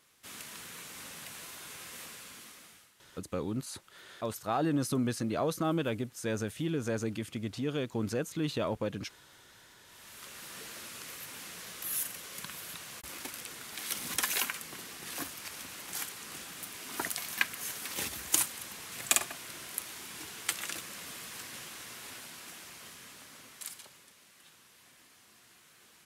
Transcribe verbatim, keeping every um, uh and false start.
als bei uns. Australien ist so ein bisschen die Ausnahme, da gibt es sehr, sehr viele, sehr, sehr giftige Tiere, grundsätzlich, ja auch bei den Sch